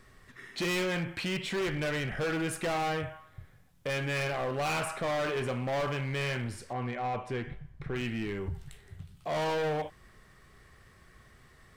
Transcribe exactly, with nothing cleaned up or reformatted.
Jalen Petrie, I've never even heard of this guy. And then our last card is a Marvin Mims on the Optic preview. Oh,